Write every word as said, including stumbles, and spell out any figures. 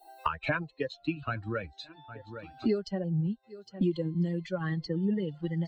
I can't get dehydrate. You're telling me you don't know dry until you live with an